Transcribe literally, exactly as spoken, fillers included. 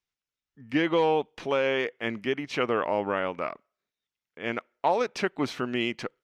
giggle, play, and get each other all riled up. And all it took was for me to